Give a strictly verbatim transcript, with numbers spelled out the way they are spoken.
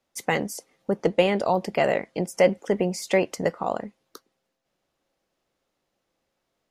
Spence with the band altogether, instead clipping straight to the collar.